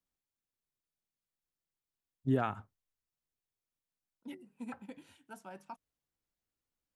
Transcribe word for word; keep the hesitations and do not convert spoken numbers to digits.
Ja. Das war jetzt fast